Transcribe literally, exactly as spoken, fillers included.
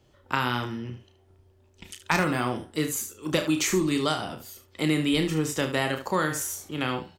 um, I don't know, it's that we truly love. And in the interest of that, of course, you know,